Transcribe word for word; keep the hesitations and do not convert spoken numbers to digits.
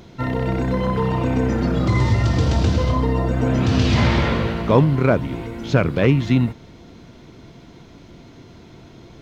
Com Ràdio, serveis in...